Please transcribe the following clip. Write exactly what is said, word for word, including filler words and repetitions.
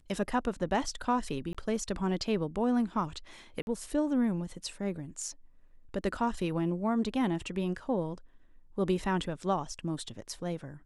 If a cup of the best coffee be placed upon a table boiling hot, it will fill the room with its fragrance. But the coffee, when warmed again after being cold, will be found to have lost most of its flavor.